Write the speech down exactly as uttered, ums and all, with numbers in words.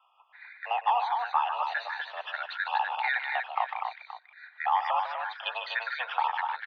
And they're also providing assistance with each planning and the schedule. They're also assisting in planning.